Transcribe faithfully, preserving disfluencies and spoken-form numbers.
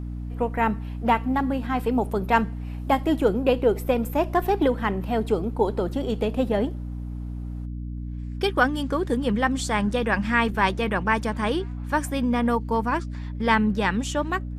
microgram đạt năm mươi hai phẩy một phần trăm, đạt tiêu chuẩn để được xem xét cấp phép lưu hành theo chuẩn của Tổ chức Y tế Thế giới. Kết quả nghiên cứu thử nghiệm lâm sàng giai đoạn hai và giai đoạn ba cho thấy vaccine Nanocovax làm giảm số mắc